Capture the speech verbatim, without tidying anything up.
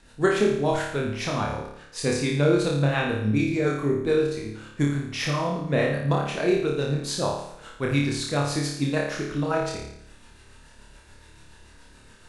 Richard Washburn Child says he knows a man of mediocre ability who can charm men much abler than himself when he discusses electric lighting.